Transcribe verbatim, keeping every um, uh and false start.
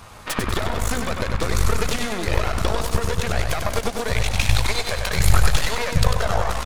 Chiamo Simbatetto, isprezzaci Junior, a dos sprezzaci lei, tapate bucurești, duminică trei sprezece iunie, tot de la ora